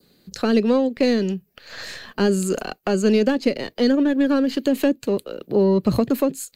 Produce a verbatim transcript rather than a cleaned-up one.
צריכה לגמור, כן. אז, אז אני יודעת שאין הרבה גמירה משותפת, או, או פחות נפוץ.